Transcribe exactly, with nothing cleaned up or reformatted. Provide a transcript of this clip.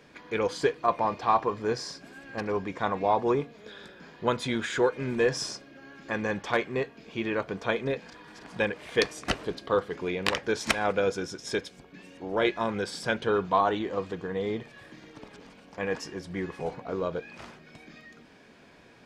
it'll sit up on top of this and it'll be kind of wobbly. Once you shorten this and then tighten it, heat it up and tighten it, then it fits, it fits perfectly. And what this now does is it sits right on the center body of the grenade, and it's, it's beautiful. I love it.